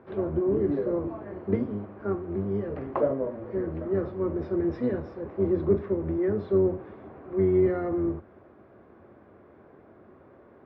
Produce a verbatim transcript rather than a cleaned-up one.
To do is to be um, B E L. And yes, what Mister Nancy has said, he is good for B E L, so we um,